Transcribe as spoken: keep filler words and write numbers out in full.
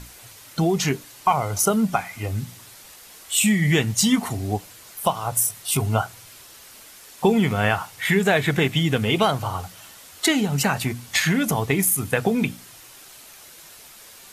多至二三百人，蓄怨积苦，发此凶案。宫女们呀，实在是被逼得没办法了，这样下去迟早得死在宫里。